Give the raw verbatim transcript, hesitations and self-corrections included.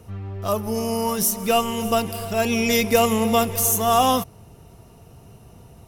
أبوس قلبك خلي قلبك صاف